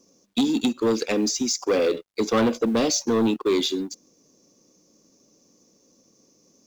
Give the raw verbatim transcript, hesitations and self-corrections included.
E equals mc squared is one of the best known equations